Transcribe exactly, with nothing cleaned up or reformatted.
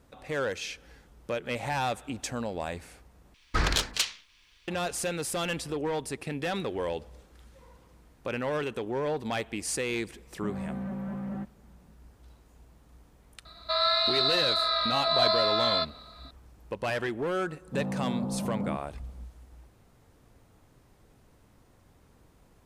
perish, but may have eternal life. He did not send the Son into the world to condemn the world, but in order that the world might be saved through him. We live not by bread alone, but by every word that comes from God.